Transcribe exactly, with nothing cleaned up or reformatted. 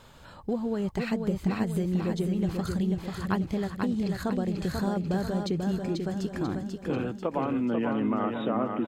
وهو يتحدث مع الزميلة جميلة فخري عن تلقيه الخبر انتخاب بابا جديد للفاتيكان. طبعا يعني مع سعادة